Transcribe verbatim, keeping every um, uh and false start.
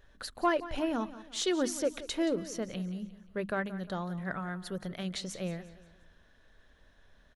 "Quite pale. She was sick too," said Amy, regarding the doll in her arms with an anxious air.